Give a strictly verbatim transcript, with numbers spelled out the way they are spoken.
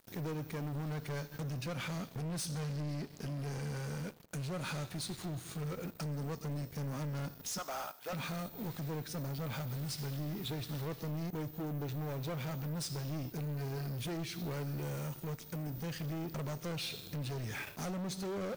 كذلك كان هناك عدة جرحى. بالنسبة للجرحى في صفوف الأمن الوطني كانوا عندنا سبعة جرحى، وكذلك سبعة جرحى بالنسبة لجيشنا الوطني، ويكون مجموع الجرحى بالنسبة للجيش والقوات الأمن الداخلي أربعة عشر جريح. على مستوى